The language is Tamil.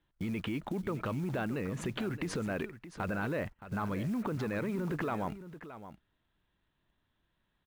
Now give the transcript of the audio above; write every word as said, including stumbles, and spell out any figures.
இன்னைக்கு கூட்டம் கம்மிதான்னு செக்யூரிட்டி சொன்னாரு. அதனால நாம இன்னும் கொஞ்ச நேரம் இருந்துக்கலாமாம்.